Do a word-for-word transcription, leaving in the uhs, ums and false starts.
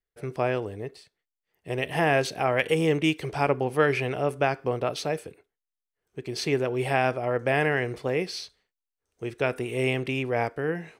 file in it, and it has our A M D compatible version of Backbone.Siphon. We can see that we have our banner in place. We've got the A M D wrapper.